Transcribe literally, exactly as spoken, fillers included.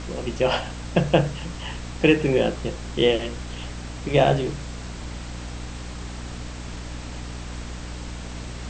어디죠? 그랬던 것 같아요. 예. 그게 아주